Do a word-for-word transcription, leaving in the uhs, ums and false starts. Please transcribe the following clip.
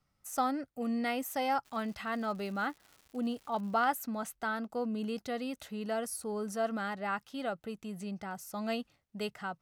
सन् उन्नाइस सय अन्ठानब्बेमा उनी अब्बास मस्तानको मिलिटरी थ्रिलर सोल्जरमा राखी र प्रीति जिन्टासँगै देखा